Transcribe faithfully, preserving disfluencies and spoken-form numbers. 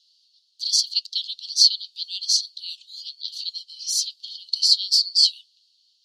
Tras efectuar reparaciones menores en Río Luján, a fines de diciembre regresó a Asunción.